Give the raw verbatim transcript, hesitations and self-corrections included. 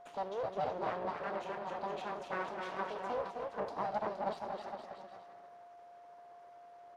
Statuierte in der amerikanischen Präsidentschaftswahl offiziell und eure Berichte.